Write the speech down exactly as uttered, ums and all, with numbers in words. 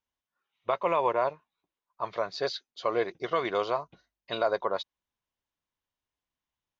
Va col·laborar amb Francesc Soler i Rovirosa en la decoració.